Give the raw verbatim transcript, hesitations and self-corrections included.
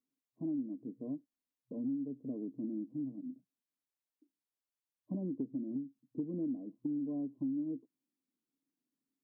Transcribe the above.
하나님 앞에서 써는 것이라고 저는 생각합니다. 하나님께서는 그분의 말씀과 성령을